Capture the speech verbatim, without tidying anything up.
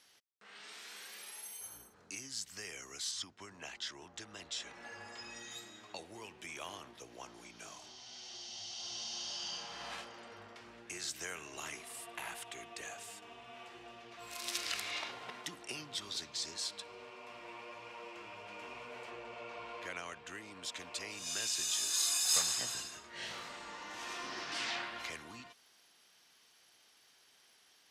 Is there a supernatural dimension? A world beyond the one we know? Is there life after death? Do angels exist? Can our dreams contain messages from heaven? Can we